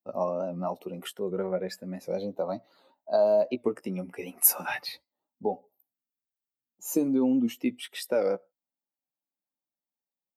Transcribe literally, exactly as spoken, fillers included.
na altura em que estou a gravar esta mensagem, está bem? Uh, e porque tinha um bocadinho de saudades. Bom, sendo eu um dos tipos que estava